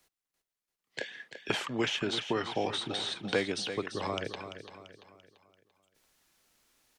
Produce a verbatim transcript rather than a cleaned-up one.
If wishes were horses, beggars would ride.